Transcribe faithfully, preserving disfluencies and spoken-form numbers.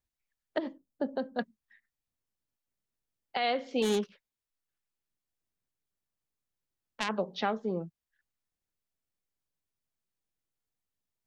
É, sim. Tá bom, tchauzinho.